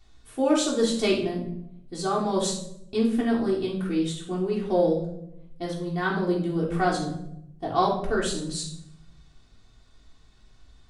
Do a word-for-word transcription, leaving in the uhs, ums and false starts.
Force of the statement is almost infinitely increased when we hold, as we nominally do at present, that all persons